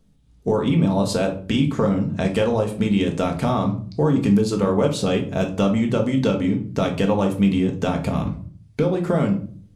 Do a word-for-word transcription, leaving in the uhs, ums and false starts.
or email us at b crone at get a life media dot com, or you can visit our website at w w w dot get a life media dot com. Billy Crone.